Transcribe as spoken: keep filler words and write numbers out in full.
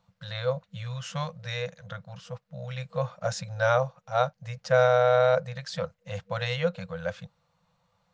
empleo y uso de recursos públicos asignados a dicha dirección. Es por ello que con la fin